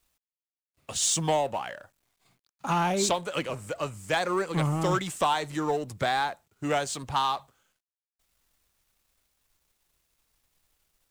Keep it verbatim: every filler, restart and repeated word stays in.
a small buyer. I something like a, a veteran, like uh-huh. a thirty-five year old bat who has some pop.